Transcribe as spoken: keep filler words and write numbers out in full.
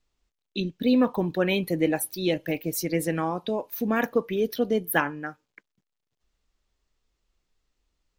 Il primo componente della stirpe che si rese noto fu Marco Pietro de Zanna.